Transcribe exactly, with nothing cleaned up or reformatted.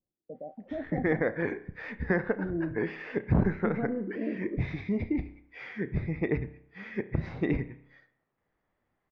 Total. E, e várias. E,